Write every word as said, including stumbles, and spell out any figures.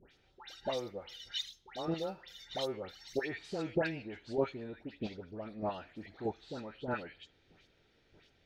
over, under, over. But it's so dangerous working in the kitchen with a blunt knife. You can cause so much damage.